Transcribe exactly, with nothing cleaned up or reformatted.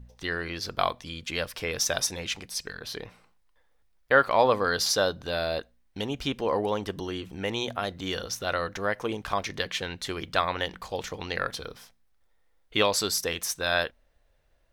theories about the J F K assassination conspiracy. Eric Oliver has said that many people are willing to believe many ideas that are directly in contradiction to a dominant cultural narrative. He also states that